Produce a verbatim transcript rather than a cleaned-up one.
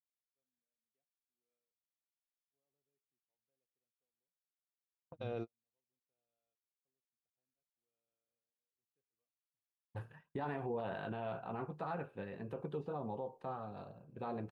آه، يعني هو انا انا كنت عارف، انت كنت قلت لي على الموضوع بتاع بتاع